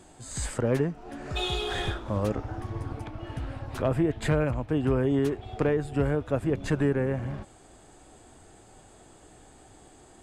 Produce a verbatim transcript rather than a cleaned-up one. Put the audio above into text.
Friday और काफ़ी अच्छा है यहाँ पे जो है, ये प्राइस जो है काफ़ी अच्छे दे रहे हैं।